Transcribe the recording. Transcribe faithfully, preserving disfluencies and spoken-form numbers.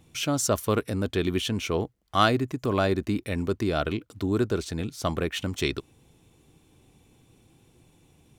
ഷാ സഫർ എന്ന television show ആയിരത്തി തൊള്ളായിരത്തി എൺപത്തിയാറിൽ ദൂരദർശനിൽ സംപ്രേഷണം ചെയ്തു.